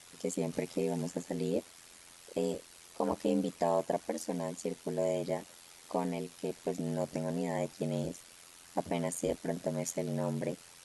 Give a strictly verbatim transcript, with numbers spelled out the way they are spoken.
que siempre que íbamos a salir, eh, como que invita a otra persona al círculo de ella, con el que pues no tengo ni idea de quién es, apenas si de pronto me sé el nombre,